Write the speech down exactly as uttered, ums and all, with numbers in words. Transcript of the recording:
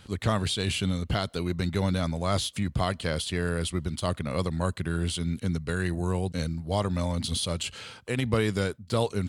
the conversation and the path that we've been going down the last few podcasts here, as we've been talking to other marketers in, in the berry world and watermelons and such. Anybody that dealt in